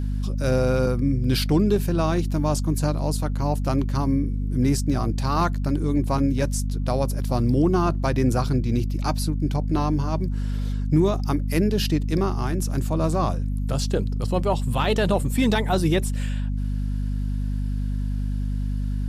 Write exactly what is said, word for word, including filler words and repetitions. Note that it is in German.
äh, eine Stunde vielleicht, dann war das Konzert ausverkauft, dann kam im nächsten Jahr ein Tag, dann irgendwann, jetzt dauert es etwa einen Monat bei den Sachen, die nicht die absoluten Top-Namen haben. Nur am Ende steht immer eins, ein voller Saal. Das stimmt. Das wollen wir auch weiterhin hoffen. Vielen Dank also jetzt